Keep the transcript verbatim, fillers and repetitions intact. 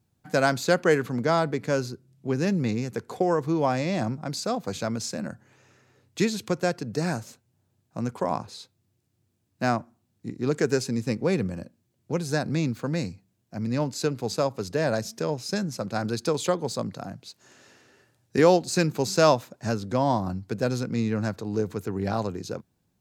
that I'm separated from God because within me, at the core of who I am, I'm selfish, I'm a sinner. Jesus put that to death on the cross. Now, you look at this and you think, wait a minute, what does that mean for me? I mean, the old sinful self is dead. I still sin sometimes. I still struggle sometimes. The old sinful self has gone, but that doesn't mean you don't have to live with the realities of it.